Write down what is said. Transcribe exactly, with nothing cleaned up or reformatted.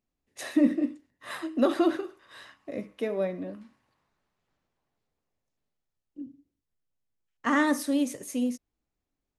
No, eh, qué bueno. Ah, Suiza, sí.